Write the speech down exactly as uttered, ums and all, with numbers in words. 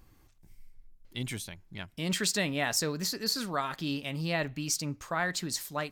Interesting, yeah. Interesting, yeah. So this this is Rocky, and he had a bee sting prior to his flight